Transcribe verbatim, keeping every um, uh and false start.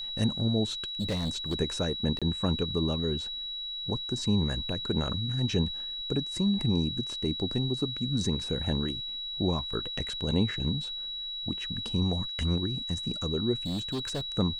and almost danced with excitement in front of the lovers. What the scene meant I could not imagine, but it seemed to me that Stapleton was abusing Sir Henry, who offered explanations, which became more angry as the other refused to accept them.